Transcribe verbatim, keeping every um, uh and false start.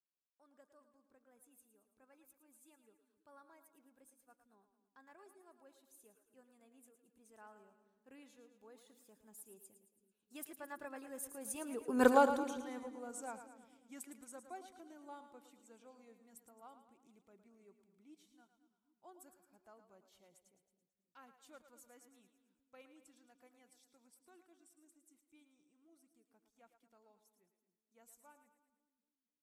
Он готов был проглотить ее, провалить сквозь землю, поломать и выбросить в окно. Она рознила больше всех, и он ненавидел и презирал ее, рыжую, больше всех на свете. Если бы она провалилась сквозь землю, умерла тут же на его глазах. Если бы запачканный ламповщик зажег ее вместо лампы или побил ее публично, он захохотал бы от счастья. А, черт вас возьми! Поймите же, наконец, что вы столько же смыслите в пении и музыке, как я в китоловстве. Я с вами